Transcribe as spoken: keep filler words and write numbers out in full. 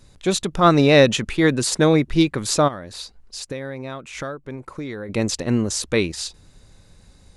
Just upon the edge appeared the snowy peak of Sarras, staring out sharp and clear against endless space.